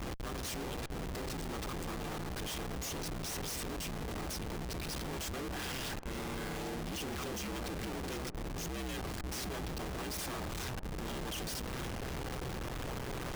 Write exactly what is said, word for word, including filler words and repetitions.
przez Ministerstwo Rodziny, Pracy i Polityki Społecznej. Jeżeli chodzi o te priorytety, brzmienie, słucham tutaj Państwa na naszej stronie.